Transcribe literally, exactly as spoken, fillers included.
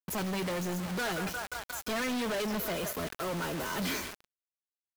Suddenly there's this bug staring you right in the face, like, oh my god.